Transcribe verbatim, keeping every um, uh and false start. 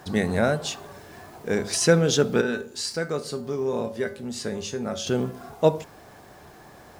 zmieniać. Chcemy, żeby z tego, co było w jakimś sensie naszym op-